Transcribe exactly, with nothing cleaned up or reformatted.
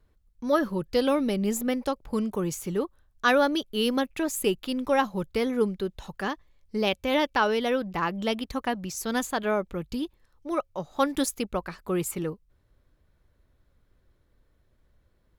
মই হোটেলৰ মেনেজমেণ্টক ফোন কৰিছিলো আৰু আমি এইমাত্ৰ চেক ইন কৰা হোটেল ৰুমটোত থকা লেতেৰা টাৱেল আৰু দাগ লাগি থকা বিছনাচাদৰৰ প্ৰতি মোৰ অসন্তুষ্টি প্ৰকাশ কৰিছিলোঁ।